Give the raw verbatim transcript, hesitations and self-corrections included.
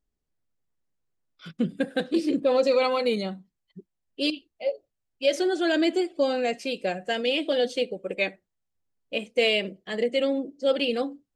como si fuéramos niños. Y, eh, y eso no solamente es con las chicas, también es con los chicos, porque este, Andrés tiene un sobrino